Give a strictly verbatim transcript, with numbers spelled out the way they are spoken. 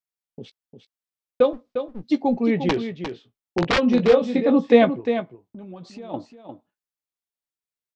Então, então o que concluir disso? disso? O trono de Deus fica no templo, no Monte Sião.